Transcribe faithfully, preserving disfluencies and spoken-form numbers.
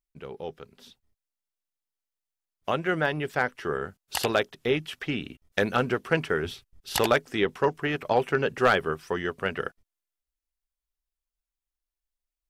Window opens. Under Manufacturer, select H P, and under Printers, select the appropriate alternate driver for your printer.